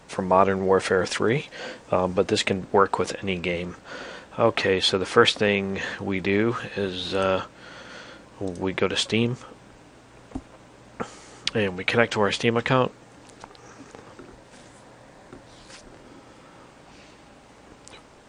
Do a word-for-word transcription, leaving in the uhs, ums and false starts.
for Modern Warfare three, um, but this can work with any game. Okay, so the first thing we do is uh, we go to Steam and we connect to our Steam account.